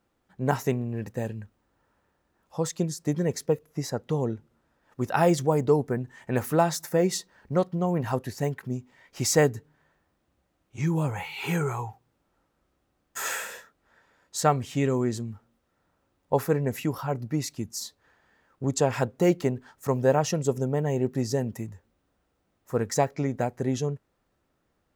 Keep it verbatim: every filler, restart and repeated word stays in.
nothing in return. Hoskins didn't expect this at all. With eyes wide open and a flushed face, not knowing how to thank me, he said, "You are a hero." Some heroism. Offering a few hard biscuits, which I had taken from the rations of the men I represented. For exactly that reason,